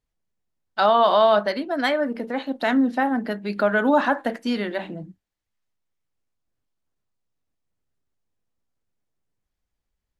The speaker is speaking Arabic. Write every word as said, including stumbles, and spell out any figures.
اه اه تقريبا ايوه، دي كانت رحله بتعمل فعلا، كانت بيكرروها حتى كتير الرحله.